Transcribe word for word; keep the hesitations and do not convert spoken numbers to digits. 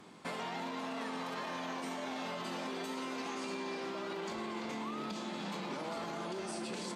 No, I was just